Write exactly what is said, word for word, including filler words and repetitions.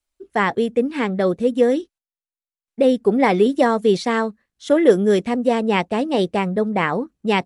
và uy tín hàng đầu thế giới. Đây cũng là lý do vì sao số lượng người tham gia nhà cái ngày càng đông đảo. Nhà